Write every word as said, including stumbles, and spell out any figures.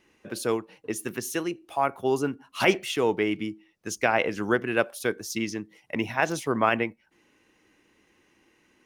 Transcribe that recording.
episode. It's the Vasily Podkolzin hype show, baby. This guy is ripping it up to start the season, and he has us reminding